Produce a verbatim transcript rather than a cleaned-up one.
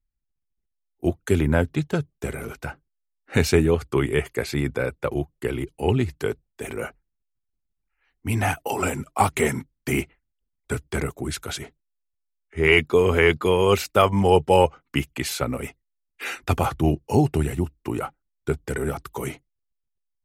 Ukkeli näytti tötteröltä. Se johtui ehkä siitä, että ukkeli oli tötterö. Minä olen agentti, tötterö kuiskasi. Heko heko, osta mopo, pikkis sanoi. Tapahtuu outoja juttuja, tötterö jatkoi.